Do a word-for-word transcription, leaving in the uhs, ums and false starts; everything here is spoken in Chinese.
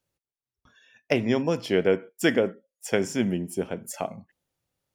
哎，你有没有觉得这个城市名字很长？